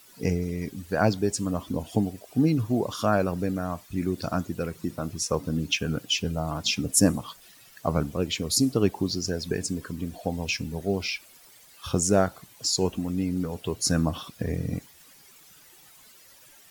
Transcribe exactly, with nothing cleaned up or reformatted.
ואז בעצם אנחנו, החומר קורקומין הוא אחראי על הרבה מהפעילות האנטי-דלקתית, האנטי-סרטנית של, של, של הצמח. אבל ברגע שעושים את הריכוז הזה, אז בעצם מקבלים חומר שהוא מראש חזק, עשרות מונים מאותו צמח